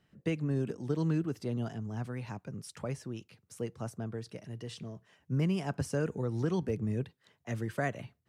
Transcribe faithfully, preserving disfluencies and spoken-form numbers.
Big Mood, Little Mood with Daniel M. Lavery happens twice a week. Slate Plus members get an additional mini episode or Little Big Mood every Friday.